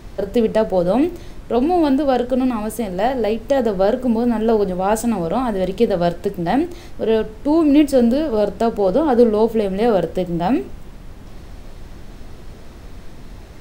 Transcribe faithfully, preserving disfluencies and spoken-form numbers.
வறுத்து விட்டால் போதும். ரொம்ப வந்து வறுக்கணும்னு அவசியம் இல்லை. லைட்டாக அதை வறுக்கும்போது நல்லா கொஞ்சம் வாசனை வரும். அது வரைக்கும் இதை வறுத்துக்குங்க. ஒரு டூ மினிட்ஸ் வந்து வறுத்தா போதும். அது லோ ஃப்ளேம்லேயே வறுத்துக்குங்க.